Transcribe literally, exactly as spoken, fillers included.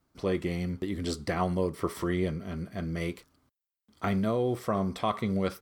play game that you can just download for free and, and, and make. I know from talking with